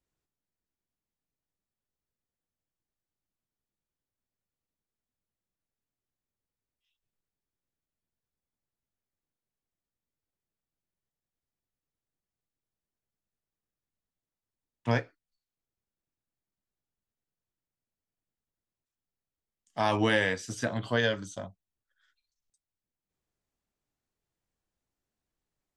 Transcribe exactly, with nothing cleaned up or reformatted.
Ouais. Ah ouais, ça c'est incroyable ça.